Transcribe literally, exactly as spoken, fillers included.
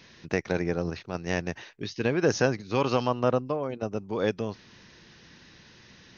Tekrar geri alışman yani. Üstüne bir de sen zor zamanlarında oynadın bu add-on